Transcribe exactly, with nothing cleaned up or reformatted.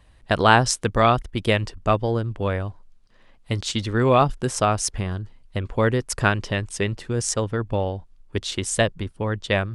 At last the broth began to bubble and boil, and she drew off the saucepan and poured its contents into a silver bowl, which she set before Jem.